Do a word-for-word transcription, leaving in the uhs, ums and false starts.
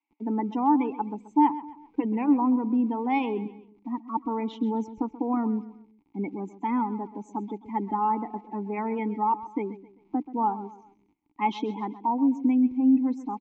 The majority of the set could no longer be delayed. That operation was performed, and it was found that the subject had died of ovarian dropsy, but was, as she had always maintained herself,